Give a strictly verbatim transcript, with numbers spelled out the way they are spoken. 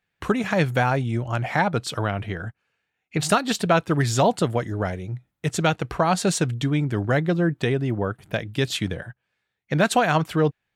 pretty high value on habits around here. It's not just about the result of what you're writing. It's about the process of doing the regular daily work that gets you there. And that's why I'm thrilled